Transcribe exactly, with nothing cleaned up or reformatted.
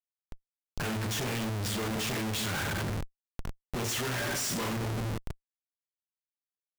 And the chains won't change that. The threats won't